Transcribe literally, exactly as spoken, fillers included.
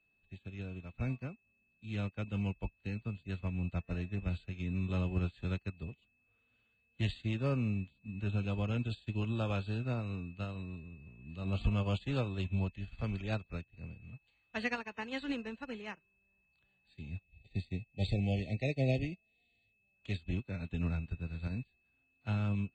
pastisseria de Vilafranca, i al cap de molt poc temps doncs, ja es va muntar per ell i va seguint l'elaboració d'aquest dolç. I així, doncs, des de llavors ha sigut la base del, del, del nostre negoci, del leitmotiv familiar, pràcticament. No? Vaja, que la Catània és un invent familiar. Sí, sí, sí. Va ser molt bé. Encara que l'avi, que és viu, que ara té noranta-tres anys, um,